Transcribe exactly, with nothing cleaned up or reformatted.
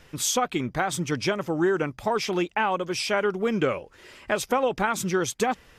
sucking passenger Jennifer Reardon partially out of a shattered window. As fellow passengers death